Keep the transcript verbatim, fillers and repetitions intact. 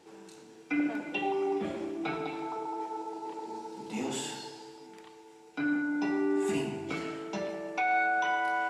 Dios, fin.